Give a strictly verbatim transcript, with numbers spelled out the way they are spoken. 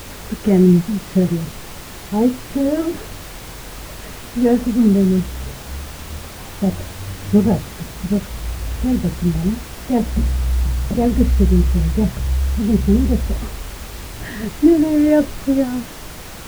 Again, turn. Right turn. Biraz uzun bak, dur artık, dur. Gel bakayım bana, gel. Gel göstereyim sana, gel. Bugün sana göster. Neler yaptı ya.